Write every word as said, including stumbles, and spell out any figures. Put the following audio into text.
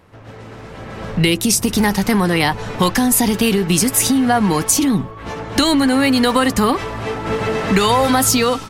歴史的な建物や保管されている美術品はもちろん、ドームの上に登るとローマ市を